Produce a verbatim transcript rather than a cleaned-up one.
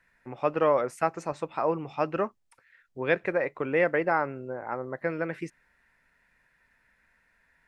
المحاضرة الساعة تسعة الصبح أول محاضرة. وغير كده الكلية بعيدة عن عن المكان اللي أنا فيه